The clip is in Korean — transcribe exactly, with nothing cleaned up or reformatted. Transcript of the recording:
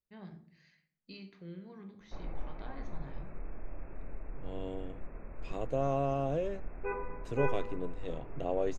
그러면 이 동물은 혹시 바다에 사나요? 어, 바다에 들어가기는 해요. 나와 있,